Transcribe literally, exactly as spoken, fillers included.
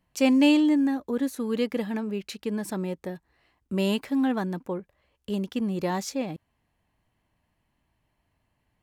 ചെന്നൈയിൽ നിന്ന് ഒരു സൂര്യഗ്രഹണം വീക്ഷിക്കുന്ന സമയത്ത് മേഘങ്ങൾ വന്നപ്പോൾ എനിക്ക് നിരാശയായി.